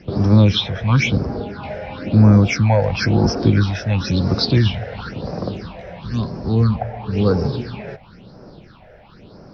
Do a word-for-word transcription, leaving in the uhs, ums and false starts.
двенадцать часов ночи. Мы очень мало чего успели заснять из бэкстейджа. Ну, он Владик.